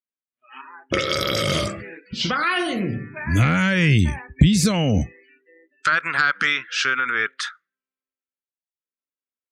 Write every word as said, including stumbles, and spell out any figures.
Schwein! Nein, Bison. Fat and happy, schönen Wirt.